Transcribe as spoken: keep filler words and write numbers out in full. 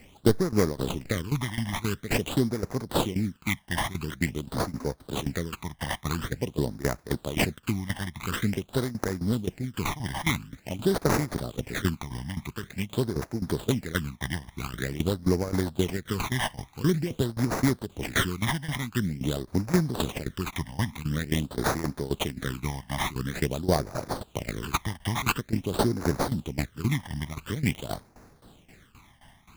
De acuerdo a los resultados del índice de percepción de la corrupción I P C dos mil veinticinco, presentados por Transparencia por Colombia, el país obtuvo una calificación de treinta y nueve puntos sobre cien. Aunque esta cifra representa un aumento técnico de dos puntos seis del año anterior, la realidad global es de retroceso. Colombia perdió siete posiciones en el ranking mundial, volviéndose hasta el puesto noventa y nueve entre ciento ochenta y dos naciones evaluadas. Para los expertos, esta puntuación es el síntoma de una enfermedad crónica.